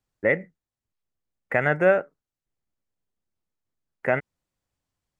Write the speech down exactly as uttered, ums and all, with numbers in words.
بلاد. كندا.